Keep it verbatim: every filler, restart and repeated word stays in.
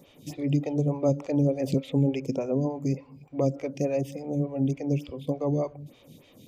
इस वीडियो के अंदर हम बात करने वाले हैं सरसों मंडी के ताज़ा भावों की। बात करते हैं रायसेन और मंडी के अंदर सरसों का भाव।